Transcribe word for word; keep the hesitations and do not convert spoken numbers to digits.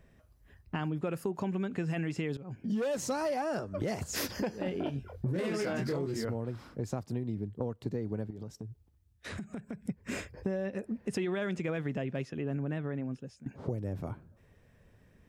And we've got a full complement because Henry's here as well. Yes, I am. Yes. Hey. Ready to go this morning, this afternoon even, or today, whenever you're listening. uh, so you're raring to go every day, basically, then, whenever anyone's listening. Whenever.